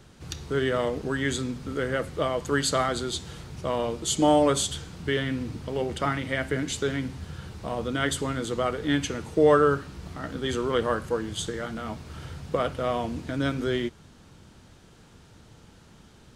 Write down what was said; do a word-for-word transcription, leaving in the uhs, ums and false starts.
The, uh, we're using, they have uh, three sizes, uh, the smallest being a little tiny half inch thing. Uh, the next one is about an inch and a quarter. These are really hard for you to see, I know. But, um, and then the